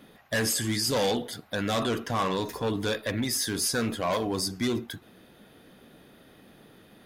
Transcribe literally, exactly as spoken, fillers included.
As a result, another tunnel called the Emisor Central was built to